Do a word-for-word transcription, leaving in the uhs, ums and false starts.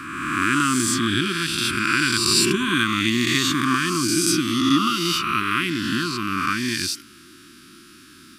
Mein Name ist Simon Hildebrecht, ich bin einer der Pastoren der Marienkirchengemeinde und sitze wie immer nicht alleine hier, sondern bei mir ist